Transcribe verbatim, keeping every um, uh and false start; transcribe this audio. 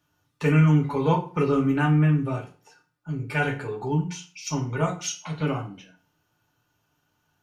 Tenen un color predominantment verd, encara que alguns són grocs o taronja.